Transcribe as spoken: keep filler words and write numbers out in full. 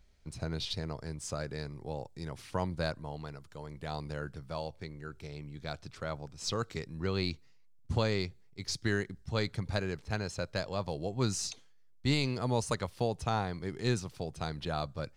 Tennis Channel Inside In. Well, you know, from that moment of going down there, developing your game, you got to travel the circuit and really play experience, play competitive tennis at that level. What was being almost like a full-time, it is a full-time job, but